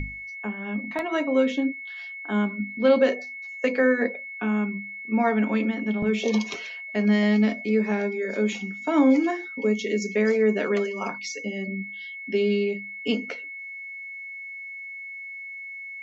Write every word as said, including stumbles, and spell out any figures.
uh, kind of like a lotion, a um, little bit thicker, um, more of an ointment than a lotion. And then you have your Ocean Foam, which is a barrier that really locks in the ink.